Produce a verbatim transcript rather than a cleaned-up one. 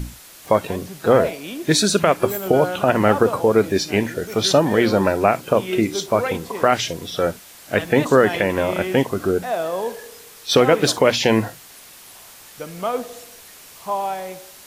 fucking go. This is about the fourth time I've recorded this intro. For some reason my laptop keeps fucking crashing, so I think we're okay now. I think we're good. So I got this question. The most high